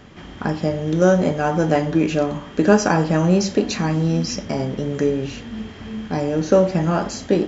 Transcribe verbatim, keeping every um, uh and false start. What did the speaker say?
I can learn another language lor because I can only speak Chinese and English I also cannot speak